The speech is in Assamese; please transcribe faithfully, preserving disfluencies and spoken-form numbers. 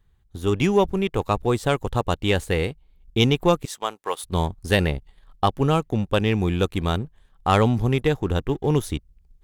যদিও আপুনি টকা-পইচাৰ কথা পাতি আছে, এনেকুৱা কিছুমান প্ৰশ্ন যেনে "আপোনাৰ কোম্পানীৰ মূল্য কিমান?" আৰম্ভণিতে সোধাটো অনুচিত।